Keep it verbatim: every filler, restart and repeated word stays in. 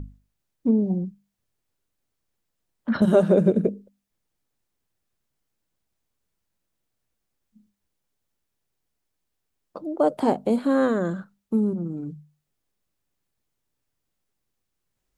Ừ. Cũng có thể ha. Ừ.